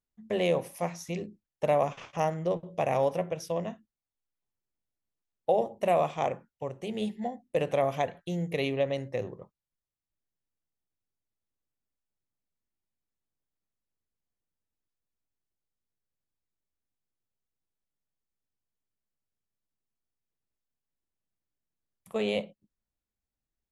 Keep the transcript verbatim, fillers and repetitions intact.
empleo fácil trabajando para otra persona o trabajar por ti mismo, pero trabajar increíblemente duro? Oye,